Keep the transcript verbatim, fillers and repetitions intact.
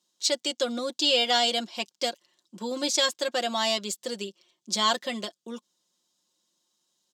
ലക്ഷത്തി തൊണ്ണൂറ്റിയേഴായിരം ഹെക്ടർ ഭൂമിശാസ്ത്രപരമായ വിസ്തൃതി ജാർഖണ്ഡ് ഉൾ